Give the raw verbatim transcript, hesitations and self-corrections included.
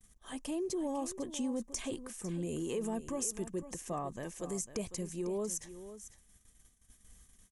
I came to I ask came what to you would what take you would from take me if I prospered with the Father for this debt of yours.